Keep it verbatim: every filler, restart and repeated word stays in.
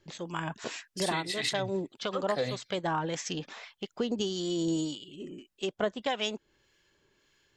insomma, Sì, grande, sì, c'è sì. un, c'è un grosso Ok. ospedale, sì, e quindi e praticamente